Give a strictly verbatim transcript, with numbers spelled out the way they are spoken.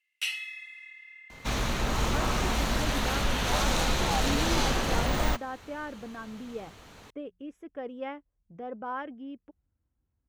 दा ध्यार बनांदी ऐ ते इस करियै दरबार गी